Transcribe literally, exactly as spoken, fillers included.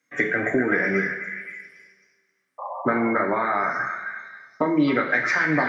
ติดทั้งคู่เลยอันนี้มันแบบว่าก็มีแบบแอคชั่นบาง